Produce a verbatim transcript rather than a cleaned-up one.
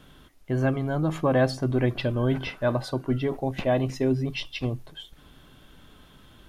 Examinando a floresta durante a noite, ela só podia confiar em seus instintos.